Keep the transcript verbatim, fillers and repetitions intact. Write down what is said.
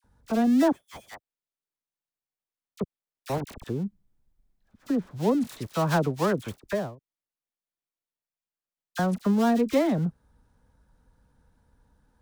To. If once you saw how the words are spelled. Sounds them right again.